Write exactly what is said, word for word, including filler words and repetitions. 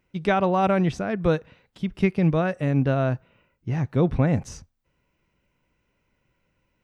you got a lot on your side, but keep kicking butt and uh, yeah, go Plants.